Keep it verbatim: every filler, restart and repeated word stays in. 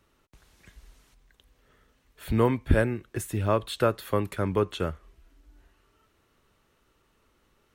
Phnom Penh ist die Hauptstadt von Kambodscha.